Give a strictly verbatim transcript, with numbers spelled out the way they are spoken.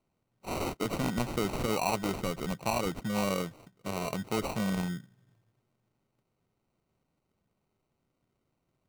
uh, it's not necessarily so obvious as in Okada. It's more, uh, unfortunately,